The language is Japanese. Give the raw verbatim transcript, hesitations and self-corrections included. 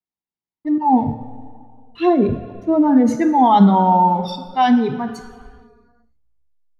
でもはい、そうなんです。でもあの、他に、ま、ち